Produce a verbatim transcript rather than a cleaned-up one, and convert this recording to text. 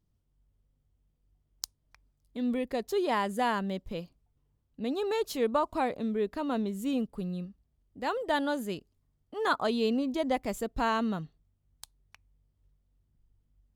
Mmirikatu yɛ adze a mepɛ. Menye m'ekyir bɛkɔr mbirika ma midzii nkonyim. Dɛm da no dze, na ɔyɛ enyigye da kɛse paa ma me.